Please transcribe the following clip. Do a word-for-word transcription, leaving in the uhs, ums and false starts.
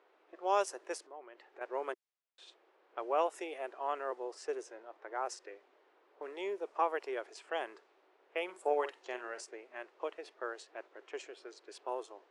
It was at this moment that Romaniosz, a wealthy and honorable citizen of Tagaste, who knew the poverty of his friend, came forward generously and put his purse at Patricius's disposal.